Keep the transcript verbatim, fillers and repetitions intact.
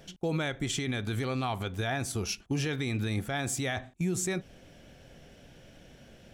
como a piscina de Vila Nova de Anços, o jardim de infância e o centro